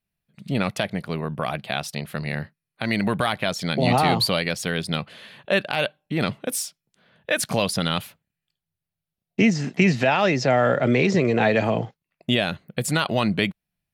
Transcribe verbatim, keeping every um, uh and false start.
you know, technically we're broadcasting from here. I mean, we're broadcasting on wow. YouTube, so I guess there is no, it, I, you know, it's it's close enough. These these valleys are amazing in Idaho. Yeah, it's not one big